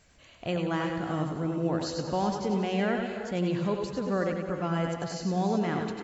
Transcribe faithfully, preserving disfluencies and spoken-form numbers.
A lack of remorse. The Boston mayor saying he hopes the verdict provides a small amount